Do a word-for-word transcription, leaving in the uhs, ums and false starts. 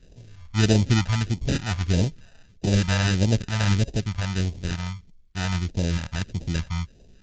wir dann für die Quantität machen können. Und äh, wenn das einer nicht wecken kann, dann werden wir sich da heizen zu lassen.